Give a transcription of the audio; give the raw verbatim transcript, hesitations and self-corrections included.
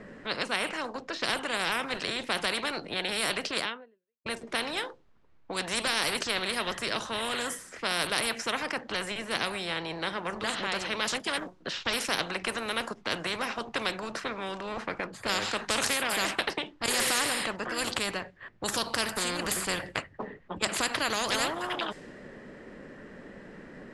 ساعتها ما كنتش قادرة اعمل ايه، فتقريبا يعني هي قالت لي اعمل الرجل التانية، ودي بقى قالت لي اعمليها بطيئة خالص. فلا هي بصراحة كانت لذيذة قوي يعني، انها برضو ده حقيقي. متفهمة، عشان كمان شايفة قبل كده ان انا كنت قد ايه بحط مجهود في الموضوع، فكانت كتر خيرها صح. يعني. هي فعلا كانت بتقول كده. وفكرتيني بالسيرك، فاكرة العقلة؟